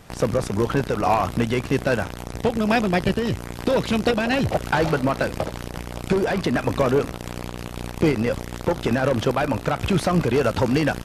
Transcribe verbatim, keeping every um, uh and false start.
sầm rót sầm rót kia từ lọในgiấy kia tên à phúc nước máy mình bay chơi tí tôi không tới bán ấy anh bật mọt tới cứ anh chỉ nặng bằng co đường vì niệm phúc chỉ nặng rồng số bãi bằng trap chú xong cái kia là thùng đi nè